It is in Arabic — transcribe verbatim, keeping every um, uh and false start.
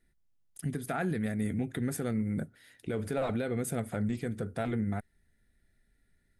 انت بتتعلم يعني، ممكن مثلا لو بتلعب لعبه مثلا في امريكا انت بتتعلم